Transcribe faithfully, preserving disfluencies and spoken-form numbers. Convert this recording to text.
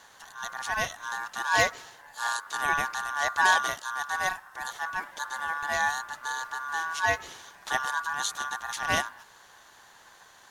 le prefiere trae tener tener plane tener per ejemplo tener tener prefiere